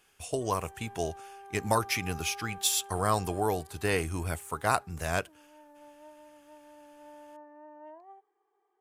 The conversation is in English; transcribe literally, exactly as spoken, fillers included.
whole lot of people it marching in the streets around the world today who have forgotten that.